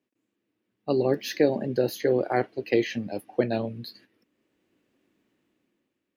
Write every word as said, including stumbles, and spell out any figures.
A large-scale industrial application of quinones.